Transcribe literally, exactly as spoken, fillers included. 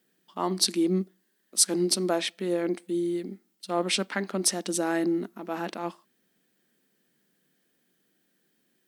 Raum zu geben. Das können zum Beispiel irgendwie sorbische Punkkonzerte sein, aber halt auch